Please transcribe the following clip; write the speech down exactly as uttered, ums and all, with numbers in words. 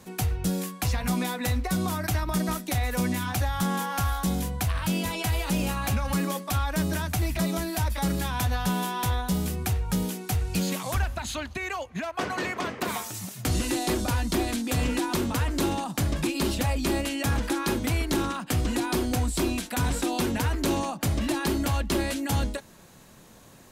Ya no me hablen de amor, de amor no quiero nada. Ay, ay, ay, ay, ay. No vuelvo para atrás ni caigo en la carnada. Y si ahora estás soltero, la mano levanta. Levanten bien la mano, D J en la cabina, la música sonando, la noche no te...